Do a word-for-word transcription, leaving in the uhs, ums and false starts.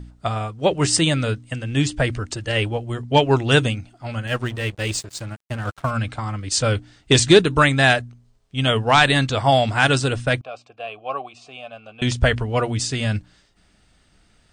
uh, what we're seeing the in the newspaper today, what we're what we're living on an everyday basis in in our current economy. So it's good to bring that, you know, right into home. How does it affect us today? What are we seeing in the newspaper? What are we seeing